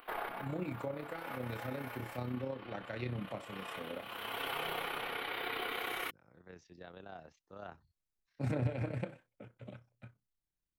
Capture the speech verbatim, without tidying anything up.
muy icónica donde salen cruzando la calle en un paso de cebra. No, eso ya me la das toda.